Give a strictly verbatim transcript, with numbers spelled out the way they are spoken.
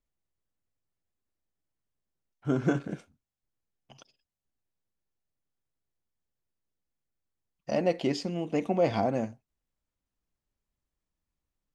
É, né? Que esse não tem como errar, né?